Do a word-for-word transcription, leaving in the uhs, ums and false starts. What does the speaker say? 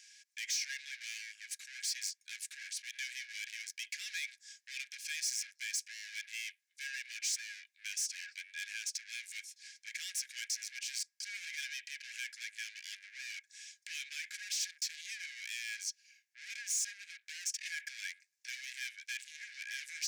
Extremely well. Of course, he's, of course, we knew he would. He was becoming one of the faces of baseball, and he very much so messed up and, and has to live with the consequences, which is clearly going to be people heckling him on the road. But my question to you is, what is some of the best heckling that we have, that you would ever